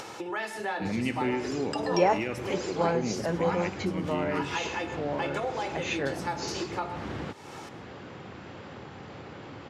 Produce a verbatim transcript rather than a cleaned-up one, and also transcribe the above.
Но мне повезло. Yep, it was a little too large for a shirt.